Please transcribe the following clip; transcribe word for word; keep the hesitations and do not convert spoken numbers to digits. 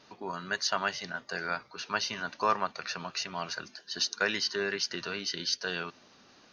Lugu on metsamasinatega, kus masinad koormatakse maksimaalselt, sest kallis tööriist ei tohi seista jõu.